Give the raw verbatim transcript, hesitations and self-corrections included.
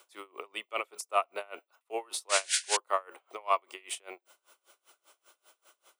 to elitebenefits.net forward slash scorecard, no obligation.